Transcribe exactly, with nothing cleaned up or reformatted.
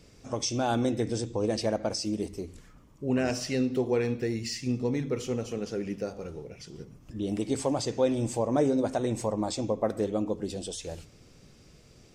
Aproximadamente entonces podrían llegar a percibir este... Unas ciento cuarenta y cinco mil personas son las habilitadas para cobrar, seguramente. Bien, ¿de qué forma se pueden informar y dónde va a estar la información por parte del Banco de Previsión Social?